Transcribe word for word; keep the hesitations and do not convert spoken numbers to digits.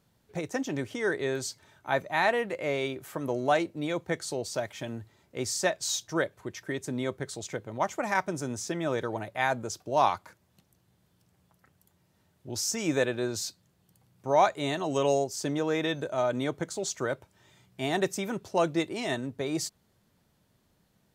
Pay attention to here is I've added a, from the light NeoPixel section, a set strip, which creates a NeoPixel strip. And watch what happens in the simulator when I add this block. We'll see that it is brought in a little simulated uh, NeoPixel strip, and it's even plugged it in based